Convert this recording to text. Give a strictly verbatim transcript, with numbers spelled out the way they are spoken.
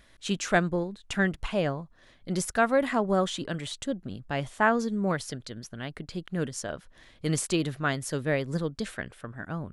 She trembled, turned pale, and discovered how well she understood me by a thousand more symptoms than I could take notice of, in a state of mind so very little different from her own.